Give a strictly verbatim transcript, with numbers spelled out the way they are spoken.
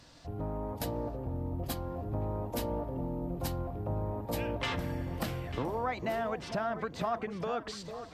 Right now, it's time for Talking Books.